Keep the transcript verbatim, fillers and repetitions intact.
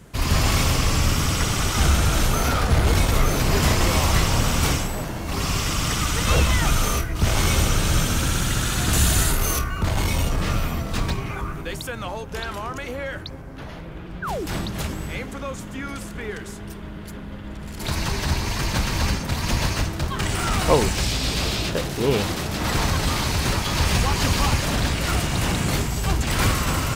Did they send the whole damn army here? Aim for those fuse spears. Oh shit, me.